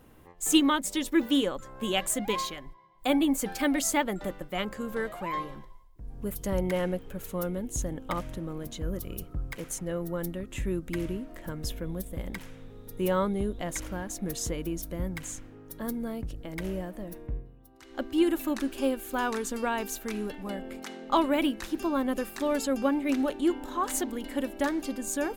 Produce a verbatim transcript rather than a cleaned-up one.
Sea Monsters Revealed, the exhibition, ending September seventh at the Vancouver Aquarium. With dynamic performance and optimal agility, it's no wonder true beauty comes from within. The all-new S-Class Mercedes-Benz, unlike any other. A beautiful bouquet of flowers arrives for you at work. Already, people on other floors are wondering what you possibly could have done to deserve